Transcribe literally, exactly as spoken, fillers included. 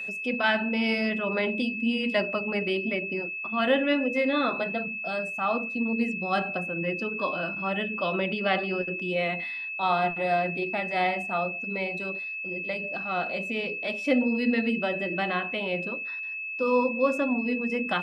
उसके बाद में रोमांटिक भी लगभग मैं देख लेती हूँ। हॉरर में मुझे ना मतलब साउथ की मूवीज बहुत पसंद है, जो हॉरर कॉमेडी वाली होती है। और अ, देखा जाए साउथ में जो लाइक हाँ ऐसे एक्शन मूवी में भी बन- बनाते हैं जो, तो वो सब मूवी मुझे